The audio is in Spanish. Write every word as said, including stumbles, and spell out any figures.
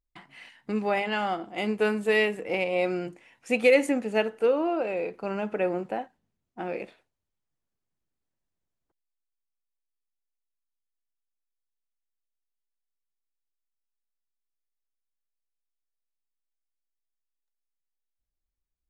Bueno, entonces, em, si quieres empezar tú eh, con una pregunta, a ver.